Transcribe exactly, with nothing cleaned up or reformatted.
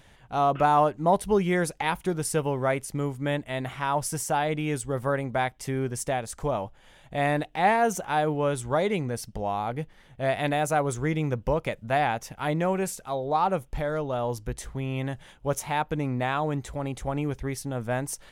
uh, about multiple years after the civil rights movement and how society is reverting back to the status quo. And as I was writing this blog, uh, and as I was reading the book at that, I noticed a lot of parallels between what's happening now in twenty twenty with recent events